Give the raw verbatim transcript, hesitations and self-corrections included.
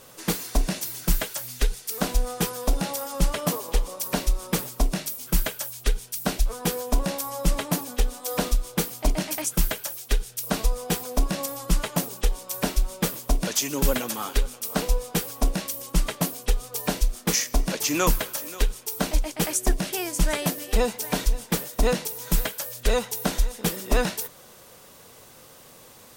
But you know what I'm on. But you know. It's the kids, baby. Yeah, yeah, yeah, yeah.